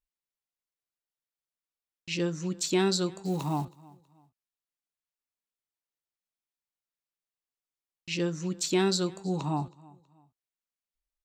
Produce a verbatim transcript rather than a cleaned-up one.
Je vous tiens au courant. Je vous tiens au courant.